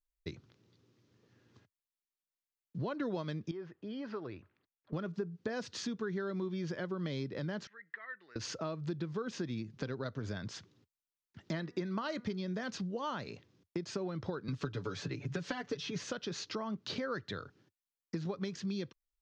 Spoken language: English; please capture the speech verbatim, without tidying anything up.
Wonder Woman is easily one of the best superhero movies ever made, and that's regardless of the diversity that it represents. And in my opinion, that's why it's so important for diversity. The fact that she's such a strong character is what makes me appreciate